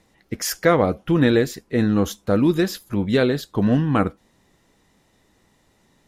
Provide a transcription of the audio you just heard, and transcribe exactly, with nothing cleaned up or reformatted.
Excava túneles en los taludes fluviales como un martillo.